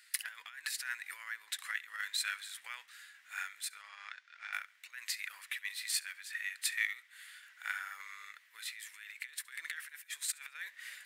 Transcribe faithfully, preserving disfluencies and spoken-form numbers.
Um, I understand that you are able to create your own servers as well, um, so there are uh, plenty of community servers here too, um, which is really good. We're going to go for an official server though,